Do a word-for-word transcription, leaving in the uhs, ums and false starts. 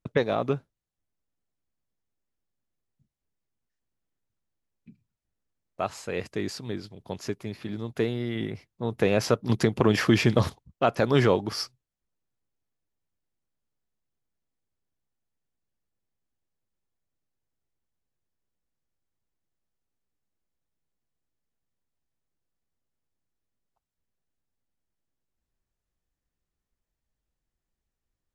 pegada. Tá certo, é isso mesmo. Quando você tem filho, não tem, não tem essa, não tem por onde fugir, não. Até nos jogos.